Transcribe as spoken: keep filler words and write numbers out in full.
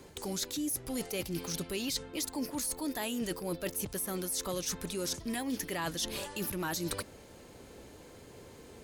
Com os quinze politécnicos do país, este concurso conta ainda com a participação das escolas superiores não integradas, enfermagem do